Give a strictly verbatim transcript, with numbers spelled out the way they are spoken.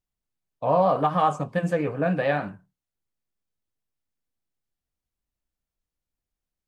اه لها عاصمتين زي هولندا يعني.